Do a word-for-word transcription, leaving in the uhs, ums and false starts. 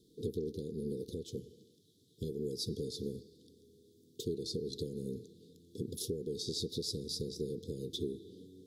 I've really gotten into the culture. I even read someplace of a treatise that was done on the four bases of success as they apply to